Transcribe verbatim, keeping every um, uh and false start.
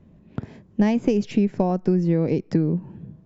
nine six three four two zero eight two